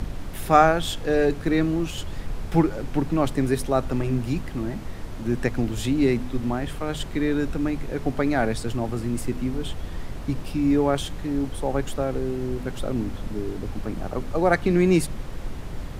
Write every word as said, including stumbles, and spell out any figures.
faz uh, queremos, por, porque nós temos este lado também geek, não é? De tecnologia e tudo mais, faz querer também acompanhar estas novas iniciativas e que eu acho que o pessoal vai gostar, uh, vai gostar muito de, de acompanhar. Agora aqui no início